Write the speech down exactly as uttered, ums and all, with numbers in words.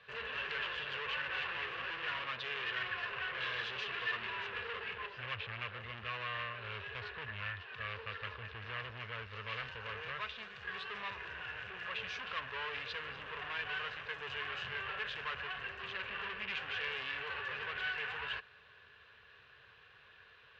Wiesz, przeżyłyśmy też kwalifikacje, miałem nadzieję, że, że szybko tam nie wychodzi. No właśnie, ona wyglądała paskudnie, ta, ta, ta kontuzja. Rozmawiałeś z rywalem po walce? Właśnie, wiesz, to mam, właśnie szukam go i chciałbym z nim porozmawiać z racji tego, że już po pierwszej walce, że jak tylko lubiliśmy się i okazywaliśmy sobie przede wszystkim